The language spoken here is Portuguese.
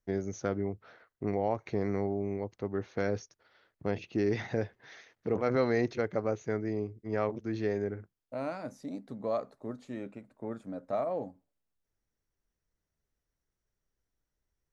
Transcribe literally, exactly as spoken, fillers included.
mesmo, sabe? Um, um Wacken ou um Oktoberfest. Eu acho que provavelmente vai acabar sendo em, em algo do gênero. Ah, sim, tu, go... tu curte, o que que tu curte? Metal?